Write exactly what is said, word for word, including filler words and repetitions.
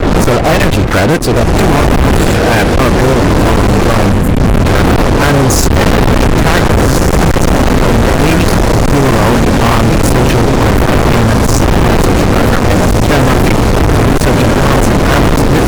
So energy credits, so that's two hundred uh, per building and instead targets eight euro on social welfare payments, social welfare payments, generally such as housing and